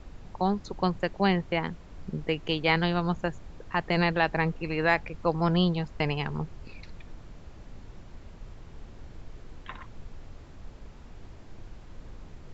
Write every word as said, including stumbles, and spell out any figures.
con su consecuencia de que ya no íbamos a, a tener la tranquilidad que como niños teníamos.